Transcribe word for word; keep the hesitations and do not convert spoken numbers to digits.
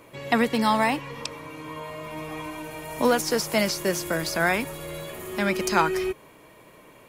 Everything all right? Well, let's just finish this first, all right? Then we can talk.